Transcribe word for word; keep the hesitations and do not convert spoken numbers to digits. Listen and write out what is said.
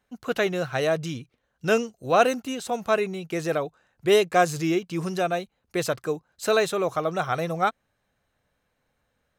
आं फोथायनो हाया दि नों वारेन्टी समफारिनि गेजेराव बे गाज्रियै दिहुनजानाय बेसादखौ सोलाय-सोल' खालामनो हानाय नङा!